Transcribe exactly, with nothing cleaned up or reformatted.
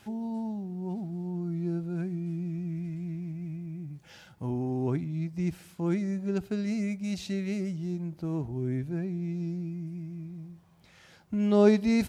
Oi die Vögel fliegen schweigen Teufel, Noi die